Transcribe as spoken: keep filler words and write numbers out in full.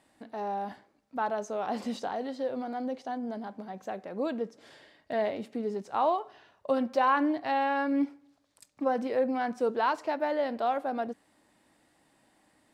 Äh, war da so alte Steilische umeinander gestanden. Dann hat man halt gesagt, ja gut, jetzt, äh, ich spiele das jetzt auch. Und dann ähm, wollte ich irgendwann zur Blaskapelle im Dorf, weil man das